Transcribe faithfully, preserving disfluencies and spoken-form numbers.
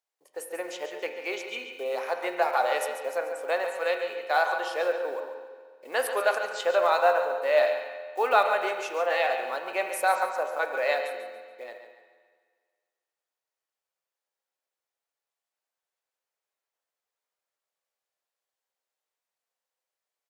انت تستلم شهاده الجيش دي بحد ينده على اسمك، مثلا فلان الفلاني تعالى خد الشهاده الاولى. الناس كلها خدت الشهاده ما عدا انا كنت قاعد، كله عمال يمشي وانا قاعد، ومع اني جاي من الساعه خمسة الفجر قاعد في المكان.